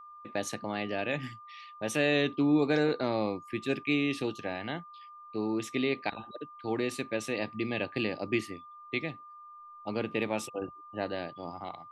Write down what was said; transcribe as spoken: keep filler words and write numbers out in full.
पैसा कमाए जा रहे हैं। वैसे तू अगर फ्यूचर की सोच रहा है ना, तो इसके लिए काम कर, थोड़े से पैसे एफडी में रख ले अभी से। ठीक है, अगर तेरे पास ज्यादा है तो हाँ।